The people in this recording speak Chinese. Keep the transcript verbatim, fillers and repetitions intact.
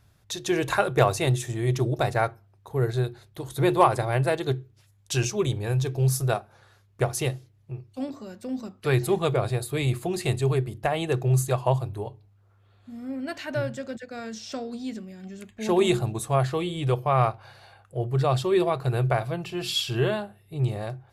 这就是它的表现取决于这五百家或者是多随便多少家，反正在这个指数里面这公司的表现，嗯，综合综合对综合表现，所以风险就会比单一的公司要好很多。嗯，那它的这个、嗯、这个收益怎么样？就是收益很不错啊，收益的话，我不知道收益的话可能百分之十一年，